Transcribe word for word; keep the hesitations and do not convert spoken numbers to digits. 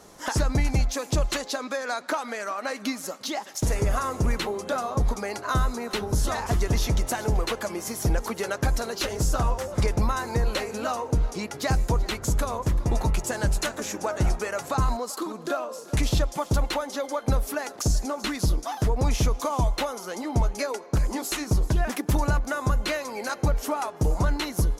Samini chochote cha mbele kamera naigiza. Yeah, stay hungry bulldog, kumen army bullsaw. Hajalishi kitani umeweka mizizi na kuja na kata na chainsaw. Get money lay low, hit jackpot big score. Uko kitani tutaka shubada, you better vamos kudos. Kisha pata mkwanja what no flex, no reason. Wa mwisho kwa kwanza nyuma geuka new season. Niki pull up na magengi na kwa trouble manizo.